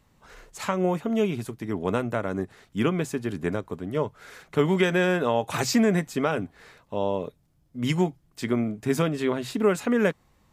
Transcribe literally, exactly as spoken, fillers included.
상호 협력이 계속되길 원한다라는 이런 메시지를 내놨거든요. 결국에는 어, 과시는 했지만 어, 미국 지금 대선이 지금 한 십일월 삼일날